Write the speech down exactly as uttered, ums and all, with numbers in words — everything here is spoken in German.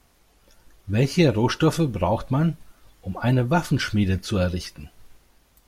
Welche Rohstoffe braucht man, um eine Waffenschmiede zu errichten?